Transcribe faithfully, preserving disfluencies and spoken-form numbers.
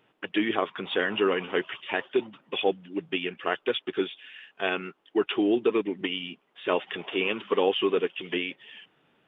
I do have concerns around how protected the hub would be in practice, because um, we're told that it'll be self-contained, but also that it can be